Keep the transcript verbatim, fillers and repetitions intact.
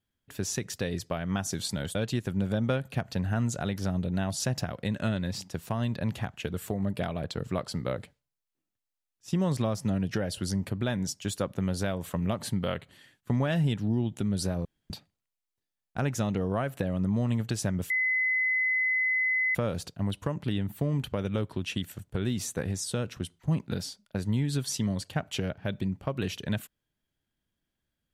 for six days by a massive snow. thirtieth of November, Captain Hans Alexander now set out in earnest to find and capture the former Gauleiter of Luxembourg. Simon's last known address was in Koblenz, just up the Moselle from Luxembourg, from where he had ruled the Moselle. Alexander arrived there on the morning of December first and was promptly informed by the local chief of police that his search was pointless, as news of Simon's capture had been published in a